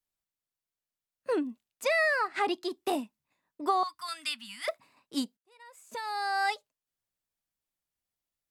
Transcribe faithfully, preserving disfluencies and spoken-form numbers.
うん、じゃあ張り切って合コンデビューいってらっしゃい。